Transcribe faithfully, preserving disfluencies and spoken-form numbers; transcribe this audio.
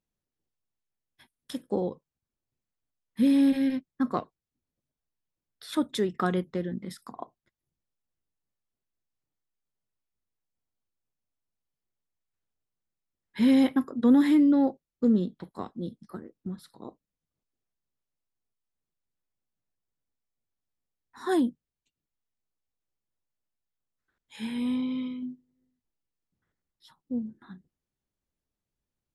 結構、へえ、なんか、しょっちゅう行かれてるんですか？へえ、なんか、どの辺の海とかに行かれますか？はい。へえ、そうなん